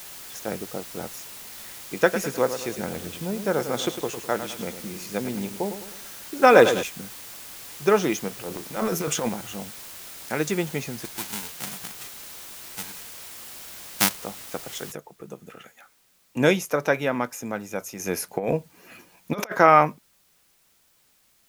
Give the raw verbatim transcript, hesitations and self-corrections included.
Przystaje do kalkulacji. I w takiej sytuacji się znaleźliśmy i teraz na szybko szukaliśmy jakichś zamienników i znaleźliśmy. Wdrożyliśmy produkt, nawet z lepszą marżą. Ale dziewięć miesięcy później to zapraszać zakupy do wdrożenia. No i strategia maksymalizacji zysku. No taka